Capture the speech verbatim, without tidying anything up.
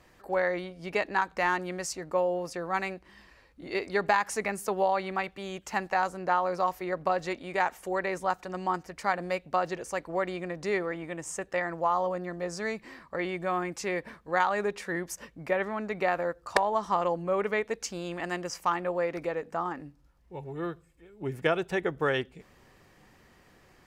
where you, you get knocked down, you miss your goals, you're running, your back's against the wall, you might be ten thousand dollars off of your budget, you got four days left in the month to try to make budget. It's like, what are you going to do? Are you going to sit there and wallow in your misery? Or are you going to rally the troops, get everyone together, call a huddle, motivate the team, and then just find a way to get it done? Well, we're, we've got to take a break.